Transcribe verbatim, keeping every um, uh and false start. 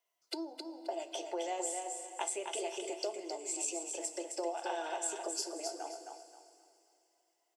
tú, tú para que puedas hacer que la gente tome una decisión respecto a si consume o no.